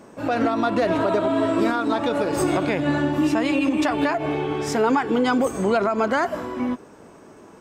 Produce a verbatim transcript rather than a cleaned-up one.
Bulan Ramadan kepada pihak Melaka First. Okey, saya ingin ucapkan selamat menyambut bulan Ramadan.